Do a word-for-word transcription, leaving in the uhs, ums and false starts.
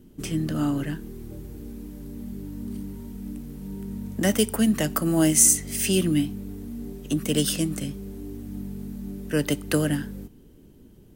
sintiendo ahora. Date cuenta cómo es firme, inteligente, protectora,